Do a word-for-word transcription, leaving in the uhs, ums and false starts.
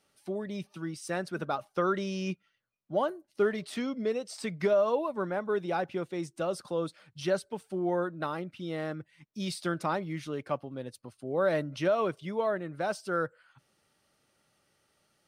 forty-three cents with about thirty-one, thirty-two minutes to go. Remember, the I P O phase does close just before nine p.m. Eastern time, usually a couple minutes before. And Joe, if you are an investor